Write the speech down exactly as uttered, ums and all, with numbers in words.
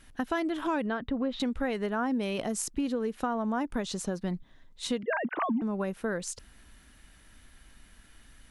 I find it hard not to wish and pray that I may as speedily follow my precious husband, should God call him away first.